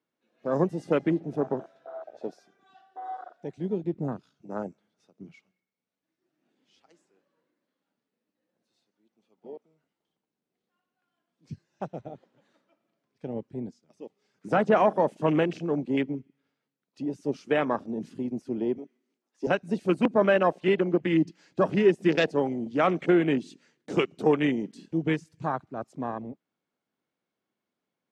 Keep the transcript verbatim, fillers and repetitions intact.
Bei uns ist Verbieten verboten. Der Klügere gibt nach. Nein, das hatten wir schon. Scheiße. Das ist Verbieten verboten. Ich kann aber Penis sagen. Ach so. Seid ihr auch oft von Menschen umgeben, die es so schwer machen, in Frieden zu leben? Sie halten sich für Superman auf jedem Gebiet. Doch hier ist die Rettung. Jan König, Kryptonit. Du bist Parkplatz, Mamo.